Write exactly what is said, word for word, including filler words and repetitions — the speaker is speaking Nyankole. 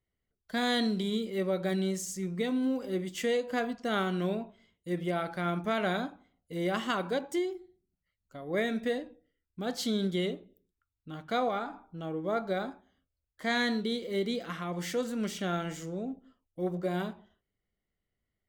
kandi ebaganiisiibwemu ebicweka bitaano ebya Kampala ey'ahagati, Kawempe, Makindye, Nakawa na Rubaga kandi eri aha bushozi mushanju obwa